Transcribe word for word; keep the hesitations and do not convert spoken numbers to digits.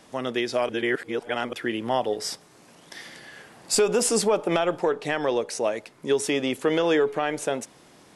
one of these automated three D models. So this is what the Matterport camera looks like. You'll see the familiar PrimeSense